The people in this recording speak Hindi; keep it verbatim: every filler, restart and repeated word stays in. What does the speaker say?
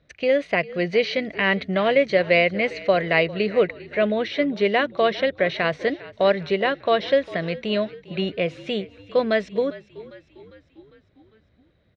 skills acquisition and knowledge awareness for livelihood promotion जिला कौशल प्रशासन और जिला कौशल समितियों डी एस सी को मजबूत